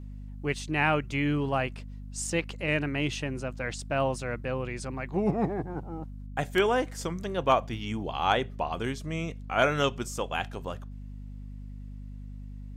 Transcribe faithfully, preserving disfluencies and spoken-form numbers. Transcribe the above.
which now do like sick animations of their spells or abilities. I'm like, ooh. I feel like something about the U I bothers me. I don't know if it's the lack of like